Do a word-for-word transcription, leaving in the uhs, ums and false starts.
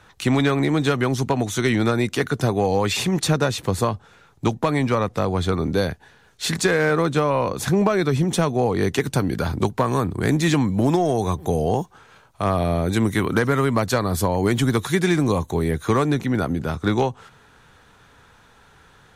김은영님은 저 명수오빠 목소리가 유난히 깨끗하고 힘차다 싶어서 녹방인 줄 알았다고 하셨는데 실제로 저 생방이 더 힘차고 예, 깨끗합니다. 녹방은 왠지 좀 모노 같고 아, 좀 이렇게 레벨업이 맞지 않아서 왼쪽이 더 크게 들리는 것 같고 예, 그런 느낌이 납니다. 그리고